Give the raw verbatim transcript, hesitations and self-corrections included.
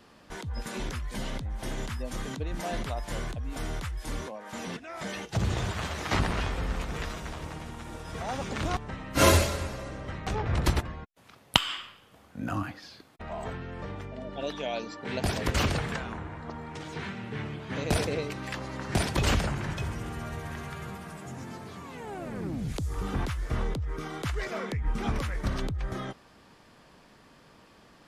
تمبرين ما يطلع حبيبي. نايس. رجع كلها